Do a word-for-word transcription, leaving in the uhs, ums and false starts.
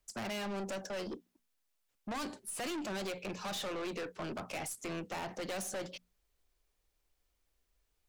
ezt már elmondtad, hogy mond, szerintem egyébként hasonló időpontba kezdtünk, tehát hogy az, hogy